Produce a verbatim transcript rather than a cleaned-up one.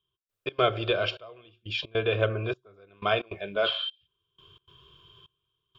Immer wieder erstaunlich, wie schnell der Herr Minister seine Meinung ändert.